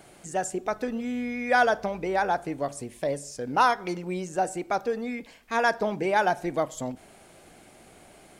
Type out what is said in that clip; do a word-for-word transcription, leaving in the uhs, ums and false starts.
Louisa s'est pas tenue, à la tombée, elle a fait voir ses fesses. Marie-Louise s'est pas tenue, à la tombée, elle a fait voir son...